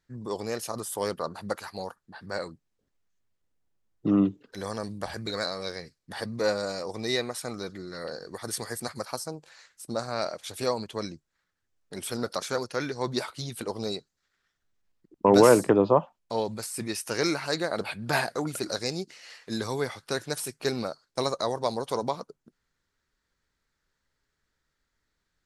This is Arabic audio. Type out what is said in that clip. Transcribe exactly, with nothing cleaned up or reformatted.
باغنيه لسعد الصغير بقى، بحبك يا حمار، بحبها قوي. امم. اللي هو انا بحب جميع الاغاني، بحب آه، اغنيه مثلا لواحد اسمه حسن احمد حسن، اسمها شفيع ومتولي. الفيلم بتاع شفيع ومتولي هو بيحكيه في الاغنيه. موال بس كده صح؟ اه بس بيستغل حاجه انا بحبها قوي في الاغاني، اللي هو يحط لك نفس الكلمه ثلاث او اربع مرات ورا بعض.